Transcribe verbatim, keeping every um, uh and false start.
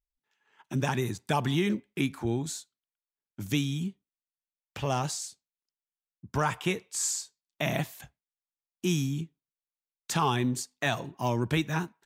And that is W equals V plus brackets F E times L. I'll repeat that.